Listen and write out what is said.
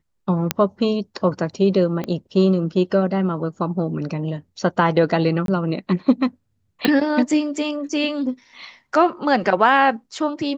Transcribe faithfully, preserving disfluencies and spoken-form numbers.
อ๋อเพราะพี่ออกจากที่เดิมมาอีกที่หนึ่งพี่ก็ได้มา work from home เหมือนกันเลยสไตล์เดียวกันเลยเนาะเราเนี่ย เออจริงจริงจริงก็เหมือนกับว่าช่วงที่